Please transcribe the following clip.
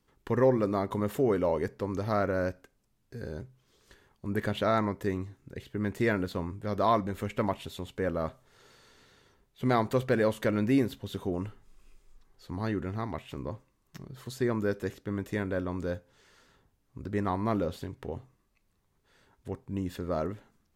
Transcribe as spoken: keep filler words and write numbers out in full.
på rollen han kommer få i laget. Om det här är ett, eh, om det kanske är någonting experimenterande som vi hade Albin första matchen som spelade, som jag antar spelar i Oskar Lundins position som han gjorde den här matchen då. Vi får se om det är ett experimenterande eller om det, om det blir en annan lösning på vårt nyförvärv.